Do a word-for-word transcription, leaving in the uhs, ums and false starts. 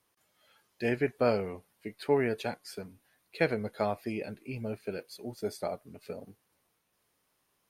David Bowe, Victoria Jackson, Kevin McCarthy and Emo Phillips also starred in the film.